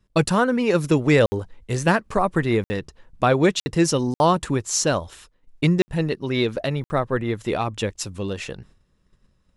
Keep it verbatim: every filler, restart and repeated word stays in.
Autonomy of the will is that property of it by which it is a law to itself, independently of any property of the objects of volition.